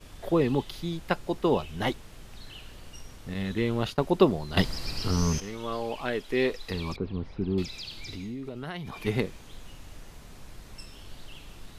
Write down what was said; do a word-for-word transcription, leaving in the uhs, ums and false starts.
声も聞いたことはない。えー、電話したこともない。うん、電話をあえて、えー、私もする理由がないので、